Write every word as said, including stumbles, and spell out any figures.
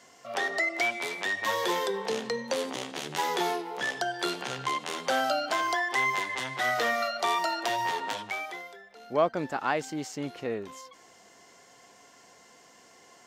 Welcome to I C C Kids.